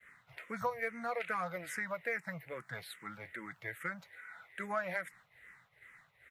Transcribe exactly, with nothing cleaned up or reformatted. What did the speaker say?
We've got to get another dog and see what they think about this. Will they do it different? Do I have